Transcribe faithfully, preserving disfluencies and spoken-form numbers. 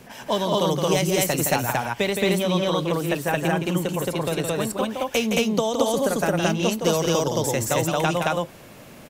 Odontología especializada. Pérez Peña Odontología Especializada tiene un quince por ciento de descuento en todos los tratamientos de ortodoncia. Está ubicado